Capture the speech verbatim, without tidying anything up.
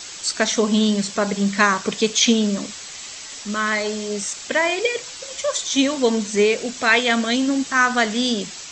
os cachorrinhos para brincar, porque tinham. Mas para ele era muito hostil, vamos dizer. O pai e a mãe não estavam ali